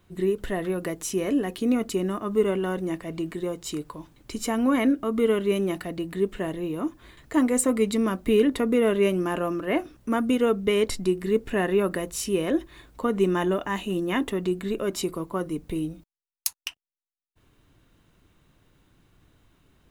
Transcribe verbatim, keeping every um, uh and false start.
digri prariyo gachiel lakini otieno obiro lor nyaka digri ochiko. Tich ang'wen obiro rieny nyaka digri prariyo, ka ngeso gi jumapil to biro rieny maromre mabiro bet digri prariyo gachiel kodhi malo ahinya to digri ochiko kodhi piny.